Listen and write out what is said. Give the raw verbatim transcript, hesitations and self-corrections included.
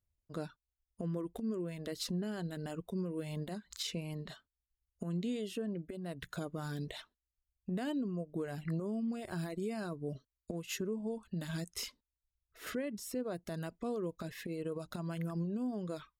nga omu rukumi rwenda kinaana na rukumi rwenda kyenda. Ondiijo ni Bernard Kabanda. Dan Mugura n'omwe ahari abo okiriho na hati. Fred Sebata na Paulo Kafeero bakamanywa munonga